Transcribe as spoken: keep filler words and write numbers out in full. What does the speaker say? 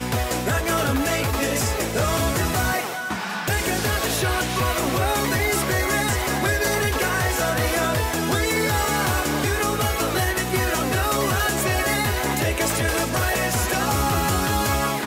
I'm gonna make this the only fight. Make another shot for the worldly spirit. Women and guys on the up we are. You don't love the land if you don't know what's in it. Take us to the brightest star.